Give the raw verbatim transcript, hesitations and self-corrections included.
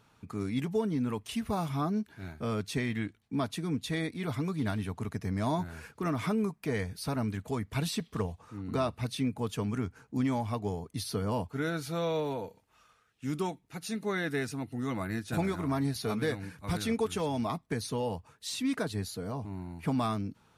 그 일본인으로 기화한 네. 어 제일 막 지금 제일 한국인 아니죠. 그렇게 되면 네. 그러나 한국계 사람들이 거의 팔십 퍼센트가 음. 파친코 점을 운영하고 있어요. 그래서 유독 파친코에 대해서만 공격을 많이 했잖아요. 공격을 많이 했어요. 그런데 파친코점 앞에서 시위까지 했어요. 어. 혐한